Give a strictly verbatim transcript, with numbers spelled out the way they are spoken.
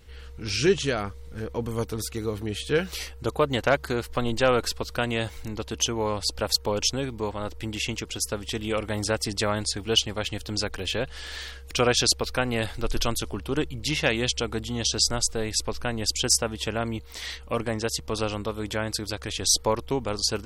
życia obywatelskiego w mieście? Dokładnie tak. W poniedziałek spotkanie dotyczyło spraw społecznych. Było ponad pięćdziesięciu przedstawicieli organizacji działających w Lesznie właśnie w tym zakresie. Wczorajsze spotkanie dotyczące kultury i dzisiaj jeszcze o godzinie szesnastej spotkanie z przedstawicielami organizacji pozarządowych działających w zakresie sportu. Bardzo serdecznie